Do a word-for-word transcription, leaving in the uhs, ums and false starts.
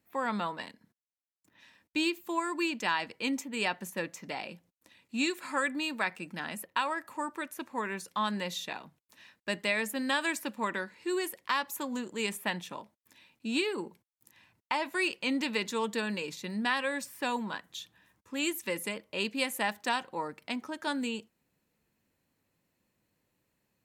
for a moment. Before we dive into the episode today, you've heard me recognize our corporate supporters on this show, but there's another supporter who is absolutely essential. You. Every individual donation matters so much. Please visit A P S F dot org and click on the